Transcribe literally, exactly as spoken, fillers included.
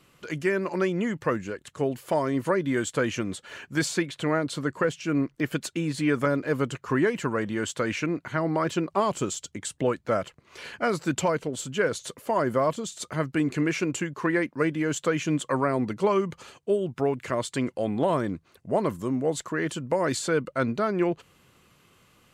again on a new project called Five Radio Stations. This seeks to answer the question, if it's easier than ever to create a radio station, how might an artist exploit that? As the title suggests, five artists have been commissioned to create radio stations around the globe, all broadcasting online. One of them was created by Seb and Daniel,